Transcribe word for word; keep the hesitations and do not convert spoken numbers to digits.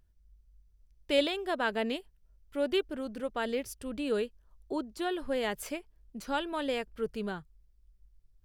তেলেঙ্গাবাগানে প্রদীপ রুদ্রপালের স্টুডিওয় উজ্জ্বল হয়ে আছে ঝলমলে এক প্রতিমা